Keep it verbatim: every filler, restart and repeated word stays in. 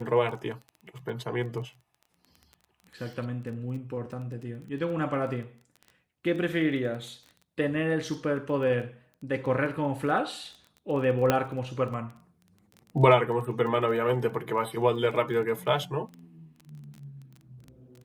robar, tío. Los pensamientos. Exactamente, muy importante, tío. Yo tengo una para ti. ¿Qué preferirías? ¿Tener el superpoder de correr como Flash o de volar como Superman? Volar como Superman, obviamente, porque vas igual de rápido que Flash, ¿no?